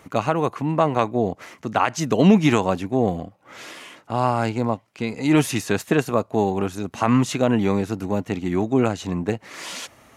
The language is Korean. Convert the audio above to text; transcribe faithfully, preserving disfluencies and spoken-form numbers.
그러니까 하루가 금방 가고 또 낮이 너무 길어가지고 아, 이게 막 이럴 수 있어요. 스트레스 받고 그럴 수 있어요. 밤 시간을 이용해서 누구한테 이렇게 욕을 하시는데